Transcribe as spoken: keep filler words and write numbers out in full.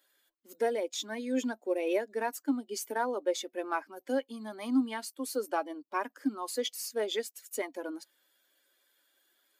В далечна Южна Корея градска магистрала беше премахната и на нейно място създаден парк, носещ свежест в центъра на